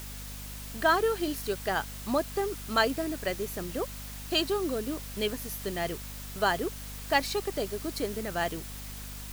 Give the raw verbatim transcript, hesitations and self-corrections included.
గారో hills యొక్క మొత్తం మైదాన ప్రదేశంలో హెజోంగులు నివసిస్తున్నారు, వారు కర్షక తెగకు చెందినవారు.